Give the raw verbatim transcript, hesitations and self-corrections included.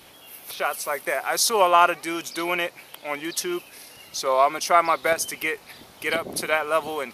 shots like that. I saw a lot of dudes doing it on YouTube, so I'm gonna try my best to get get up to that level and